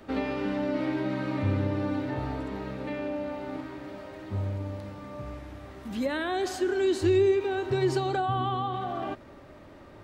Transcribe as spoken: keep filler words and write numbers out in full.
Viens sur le zume des orages.